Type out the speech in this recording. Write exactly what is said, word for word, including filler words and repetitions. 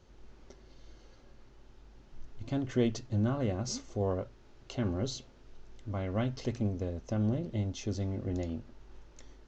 You can create an alias for cameras by right-clicking the thumbnail and choosing Rename.